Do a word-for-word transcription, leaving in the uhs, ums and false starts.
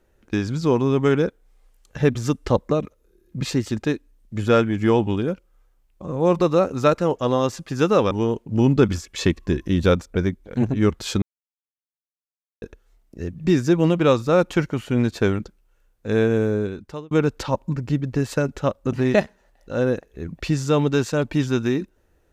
Biz orada da böyle hep zıt tatlar bir şekilde güzel bir yol buluyor. Orada da zaten ananaslı pizza da var. Bu, bunu da biz bir şekilde icat etmedik yurt dışında. Biz de bunu biraz daha Türk usulüne çevirdik. Ee, tadı böyle tatlı gibi desen tatlı değil. Yani pizza mı desen pizza değil.